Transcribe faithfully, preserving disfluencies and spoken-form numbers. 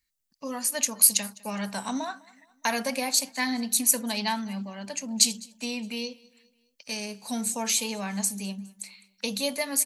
Orası da çok sıcak bu arada ama arada gerçekten, hani, kimse buna inanmıyor bu arada. Çok ciddi bir, eee, konfor şeyi var, nasıl diyeyim? Ege'de mes